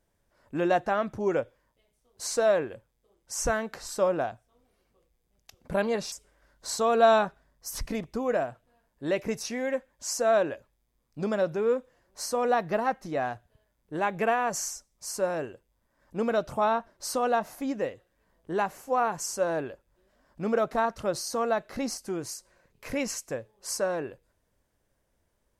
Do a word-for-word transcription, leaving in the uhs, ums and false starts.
Le latin pour seul, cinq sola. Première sola scriptura, l'écriture seule. Numéro deux, sola gratia, la grâce seule. Numéro trois, sola fide, la foi seule. Numéro quatre, sola Christus, Christ seul.